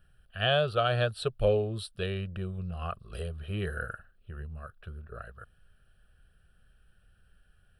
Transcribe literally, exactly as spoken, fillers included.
"As I had supposed, they do not live here," he remarked to the driver.